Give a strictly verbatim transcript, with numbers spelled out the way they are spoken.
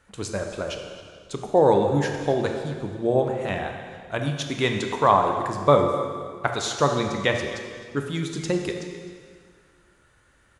'Twas their pleasure to quarrel who should hold a heap of warm hair, and each begin to cry because both, after struggling to get it, refused to take it.